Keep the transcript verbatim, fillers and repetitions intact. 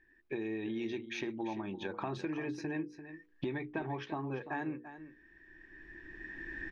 e, yiyecek bir şey bulamayınca. Kanser hücresinin yemekten hoşlandığı en